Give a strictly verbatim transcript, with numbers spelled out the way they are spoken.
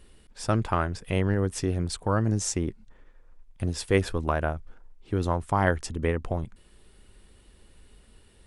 Sometimes Amory would see him squirm in his seat, and his face would light up. He was on fire to debate a point.